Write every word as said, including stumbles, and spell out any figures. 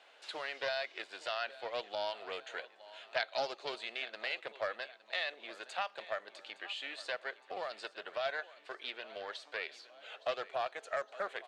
Touring bag is designed for a long road trip. Pack all the clothes you need in the main compartment and use the top compartment to keep your shoes separate or unzip the divider for even more space. Other pockets are perfect